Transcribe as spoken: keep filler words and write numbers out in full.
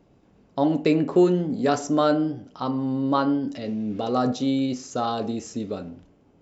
Ong Teng Koon Yusman Aman and Balaji Sadasivan